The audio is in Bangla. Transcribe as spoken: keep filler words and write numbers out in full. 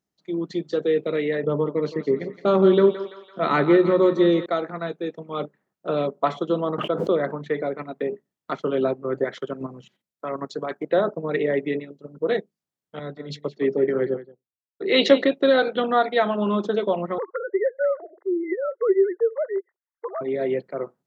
কি উচিত যাতে তারা এআই ব্যবহার করা শেখে, কিন্তু তা হইলেও আগে ধরো যে কারখানাতে তোমার আহ পাঁচশো জন মানুষ লাগতো, এখন সেই কারখানাতে আসলে লাগবে হয়তো একশো জন মানুষ। কারণ হচ্ছে বাকিটা তোমার এআই দিয়ে নিয়ন্ত্রণ করে আহ, জিনিসপত্র তৈরি হয়ে যাবে। তো এইসব ক্ষেত্রে আর জন্য আর কি আমার মনে হচ্ছে যে কর্মসংস্থান এআই এর কারণ